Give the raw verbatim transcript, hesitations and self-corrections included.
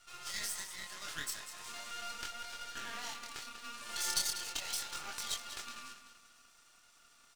Here's the new delivery ticket.